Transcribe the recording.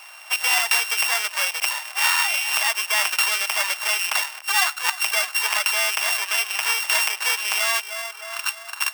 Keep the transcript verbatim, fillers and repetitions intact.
We can't wait to celebrate it. Cause I just lost a bullet from a crazy. That's to my guns, that's what made me rich, that's what put me on.